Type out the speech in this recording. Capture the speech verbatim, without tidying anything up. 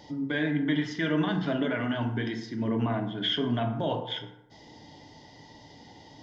Un be- il bellissimo romanzo allora non è un bellissimo romanzo, è solo un abbozzo.